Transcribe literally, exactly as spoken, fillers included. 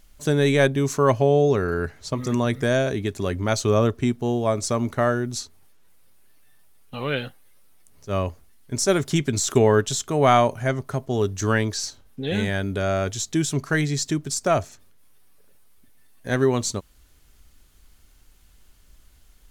something that you gotta do for a hole or something like that. You get to like mess with other people on some cards. Oh yeah. So instead of keeping score, just go out, have a couple of drinks, yeah. and uh, just do some crazy, stupid stuff. Every once in a while.